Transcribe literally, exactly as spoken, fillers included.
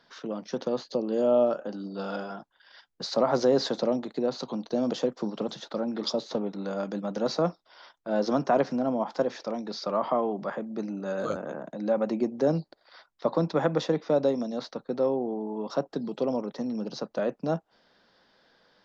في الأنشطة يا اسطى اللي هي ال- الصراحة زي الشطرنج كده يا اسطى، كنت دايما بشارك في بطولات الشطرنج الخاصة بال- بالمدرسة. آه، زي ما انت عارف ان انا محترف شطرنج الصراحة، وبحب ال- اللعبة دي جدا. فكنت بحب اشارك فيها دايما يا اسطى كده، وخدت البطولة مرتين من المدرسة بتاعتنا.